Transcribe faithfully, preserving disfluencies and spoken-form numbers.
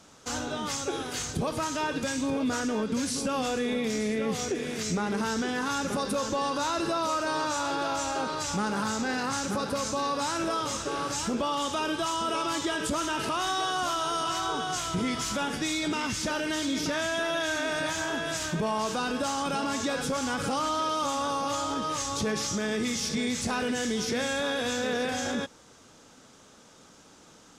تو فقط بگو منو دوست داری، من همه حرفاتو باور دارم، من همه حرفاتو باور دارم، باور دارم اگر تو نخواه هیچ وقتی محشر نمیشه، باور دارم اگر تو نخواه چشم هیچکی تر نمیشه.